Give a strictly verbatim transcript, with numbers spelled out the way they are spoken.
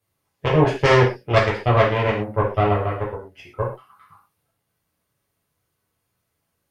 ¿Era usted la que estaba ayer en un portal hablando con un chico?